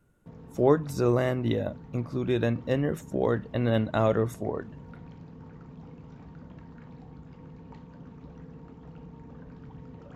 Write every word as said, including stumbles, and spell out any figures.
Fort Zeelandia included an inner fort and an outer fort.